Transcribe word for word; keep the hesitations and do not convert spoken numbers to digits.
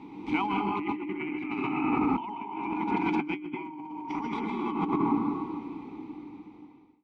Tell them keep your pants on. All right, let's have to make the ball. Trace